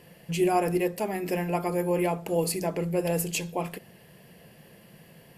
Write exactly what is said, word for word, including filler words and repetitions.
girare direttamente nella categoria apposita per vedere se c'è qualche